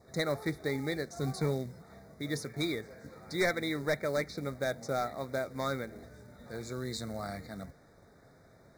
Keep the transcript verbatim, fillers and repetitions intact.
ten or fifteen minutes until he disappeared. Do you have any recollection of that uh, of that moment? There's a reason why I kind of